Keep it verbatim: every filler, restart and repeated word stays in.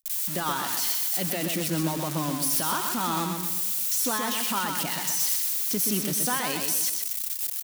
adventuresinmobilehomes dot com slash podcast to see the sights